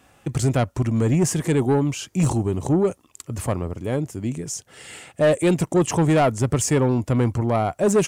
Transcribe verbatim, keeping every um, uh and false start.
apresentado por Maria Cerqueira Gomes e Ruben Rua, de forma brilhante, diga-se. Uh, entre outros convidados apareceram também por lá as